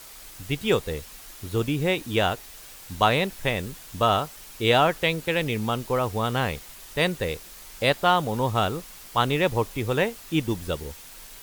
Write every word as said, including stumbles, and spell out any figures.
দ্বিতীয়তে, যদিহে ইয়াক বায়েণ্ট ফেন বা এয়াৰ টেংকেৰে নিৰ্মাণ কৰা হোৱা নাই, তেন্তে এটা মনোহাল পানীৰে ভৰ্তি হ'লে ই ডুব যাব।